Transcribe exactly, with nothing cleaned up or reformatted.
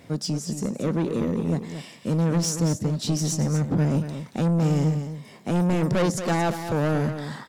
Lord Jesus, in every area, in every step. In Jesus' name I pray. Amen. Amen. Praise God for